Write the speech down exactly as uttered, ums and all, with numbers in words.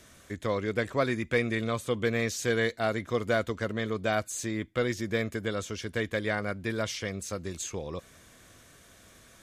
territorio dal quale dipende il nostro benessere, ha ricordato Carmelo Dazzi, presidente della Società Italiana della Scienza del Suolo.